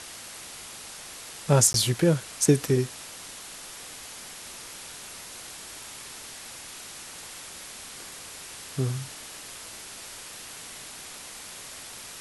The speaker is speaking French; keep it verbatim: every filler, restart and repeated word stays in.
Ah, c'est super. C'était. Mhm.